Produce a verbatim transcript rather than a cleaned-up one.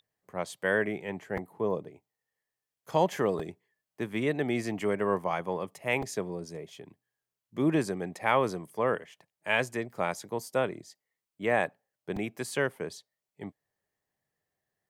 prosperity, and tranquility. Culturally, the Vietnamese enjoyed a revival of Tang civilization. Buddhism and Taoism flourished, as did classical studies. Yet, beneath the surface,